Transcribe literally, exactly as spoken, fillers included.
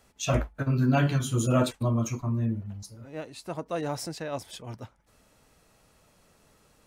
Şarkını dinlerken sözleri açmadan ben çok anlayamıyorum mesela. Ya işte hatta Yasin şey yazmış orada.